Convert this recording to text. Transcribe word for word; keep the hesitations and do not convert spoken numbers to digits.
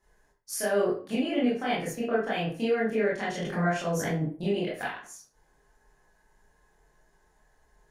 So you need a new plan because people are paying fewer and fewer attention to commercials and you need it fast.